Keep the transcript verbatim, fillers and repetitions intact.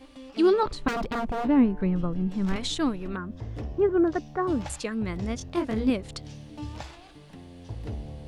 You will not find anything very agreeable in him, I assure you, ma'am. He is one of the dullest young men that ever lived.